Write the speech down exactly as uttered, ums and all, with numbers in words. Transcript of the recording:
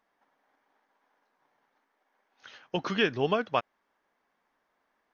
어, 그게 너 말도 맞,